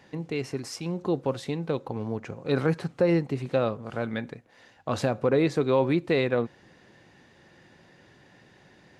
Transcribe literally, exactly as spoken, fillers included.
Es el cinco por ciento como mucho. El resto está identificado realmente. O sea, por ahí eso que vos viste era